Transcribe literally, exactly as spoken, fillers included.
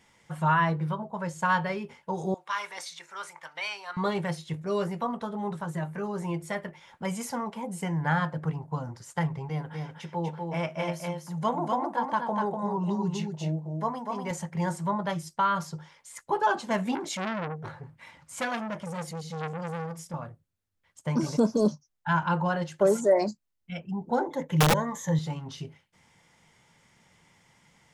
Vibe, vamos conversar, daí o o pai veste de Frozen também, a mãe veste de Frozen, vamos todo mundo fazer a Frozen, etcétera. Mas isso não quer dizer nada por enquanto, você tá entendendo? Tipo, Tipo, eh eh eh, s vamos vamos tratar como como lúdico, vamos entender essa criança, vamos dar espaço. Se quando ela tiver vinte se ela ainda quiser se vestir de Frozen é outra história, você tá entendendo? A agora, tipo assim, Pois é. eh, enquanto é criança, gente